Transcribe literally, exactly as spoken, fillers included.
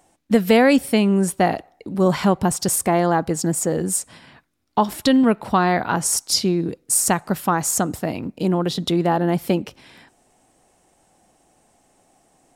the very things that will help us to scale our businesses often require us to sacrifice something in order to do that. And I think